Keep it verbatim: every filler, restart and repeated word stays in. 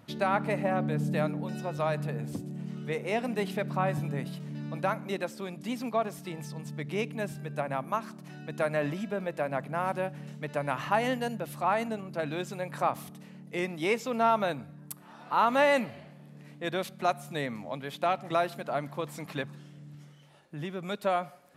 starker Herr bist, der an unserer Seite ist. Wir ehren dich, wir preisen dich und danken dir, dass du in diesem Gottesdienst uns begegnest mit deiner Macht, mit deiner Liebe, mit deiner Gnade, mit deiner heilenden, befreienden und erlösenden Kraft. In Jesu Namen. Amen. Ihr dürft Platz nehmen und wir starten gleich mit einem kurzen Clip. Liebe Mütter,